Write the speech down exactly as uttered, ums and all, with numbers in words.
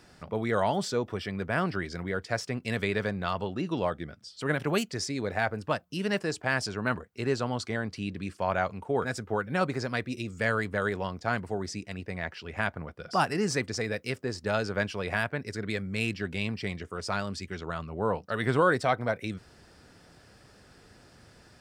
But we are also pushing the boundaries, and we are testing innovative and novel legal arguments. So we're gonna have to wait to see what happens. But even if this passes, remember, it is almost guaranteed to be fought out in court. And that's important to know because it might be a very, very long time before we see anything actually happen with this. But it is safe to say that if this does eventually happen, it's gonna be a major game changer for asylum seekers around the world. Right? Because we're already talking about a